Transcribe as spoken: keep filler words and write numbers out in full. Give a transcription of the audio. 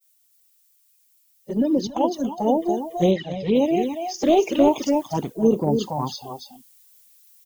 De nummers alle en tolve ligge weer streekrecht nei de oergongskans.